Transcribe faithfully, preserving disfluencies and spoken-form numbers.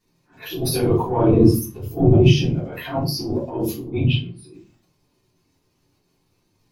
It also requires the formation of a council of regency.